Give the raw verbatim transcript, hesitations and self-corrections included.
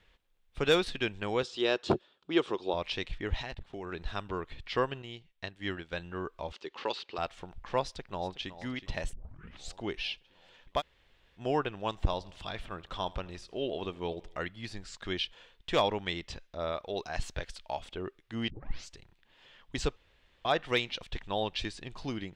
For those who don't know us yet, we are Froglogic. We are headquartered in Hamburg, Germany, and we are the vendor of the cross-platform, cross-technology G U I test Squish. But more than one thousand five hundred companies all over the world are using Squish to automate uh, all aspects of their G U I testing. We support a wide range of technologies, including